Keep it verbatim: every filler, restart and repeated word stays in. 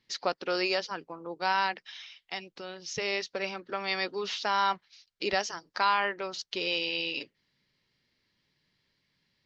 cuatro días a algún lugar. Entonces, por ejemplo, a mí me gusta ir a San Carlos, que